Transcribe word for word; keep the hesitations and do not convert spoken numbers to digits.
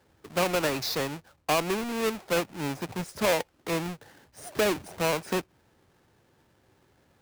domination, Armenian folk music was taught in state-sponsored